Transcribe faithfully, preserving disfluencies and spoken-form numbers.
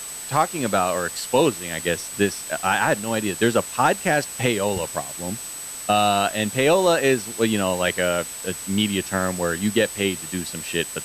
talking about or exposing, I guess, this, I, I had no idea. There's a podcast payola problem. Uh, and payola is, well, you know, like a, a media term where you get paid to do some shit, but